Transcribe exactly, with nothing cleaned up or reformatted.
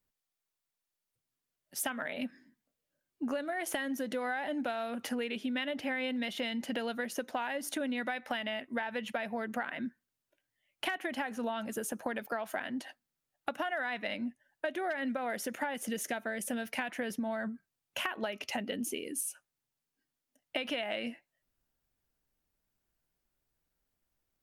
Summary. Glimmer sends Adora and Bo to lead a humanitarian mission to deliver supplies to a nearby planet ravaged by Horde Prime. Catra tags along as a supportive girlfriend. Upon arriving, Adora and Bo are surprised to discover some of Catra's more cat-like tendencies. A K A